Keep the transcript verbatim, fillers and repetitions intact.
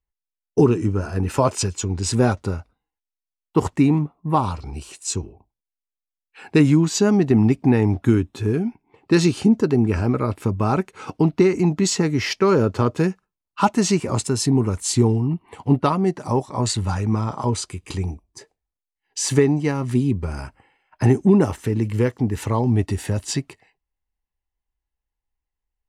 oder über eine Fortsetzung des Werther. Doch dem war nicht so. Der User mit dem Nickname Goethe, der sich hinter dem Geheimrat verbarg und der ihn bisher gesteuert hatte, hatte sich aus der Simulation und damit auch aus Weimar ausgeklingt. Svenja Weber, eine unauffällig wirkende Frau Mitte vierzig,